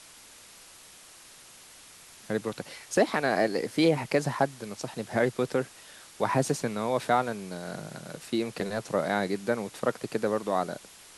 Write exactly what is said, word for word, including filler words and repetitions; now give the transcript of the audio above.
هاري بوتر. صحيح انا ال- في كذا حد نصحني بهاري بوتر، وحاسس ان هو فعلا آه، فيه امكانيات رائعة جدا. واتفرجت كده برضو على